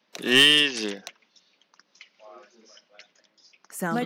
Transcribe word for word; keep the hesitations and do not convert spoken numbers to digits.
Easy. Sound